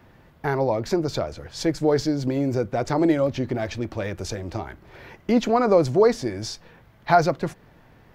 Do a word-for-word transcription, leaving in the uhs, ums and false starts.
Analog synthesizer. Six voices means that that's how many notes you can actually play at the same time. Each one of those voices has up to